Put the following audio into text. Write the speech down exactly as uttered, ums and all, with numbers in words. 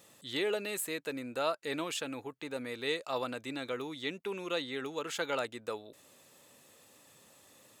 ಏಳನೇ ಸೇತನಿಂದ ಎನೋಷನು ಹುಟ್ಟಿದ ಮೇಲೆ ಅವನ ದಿನಗಳು ಎಂಟುನೂರ ಏಳು ವರುಷಗಳಾಗಿದ್ದವು.